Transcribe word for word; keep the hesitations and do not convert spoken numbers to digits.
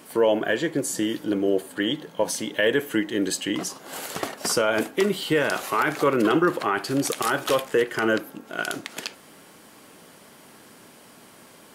from, as you can see, Limor Fried, obviously Adafruit Industries. So in here I've got a number of items. I've got their kind of um,